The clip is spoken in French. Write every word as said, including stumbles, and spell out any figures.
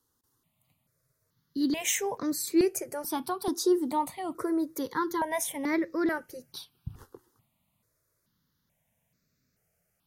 Il échoue ensuite dans sa tentative d'entrer au Comité international olympique.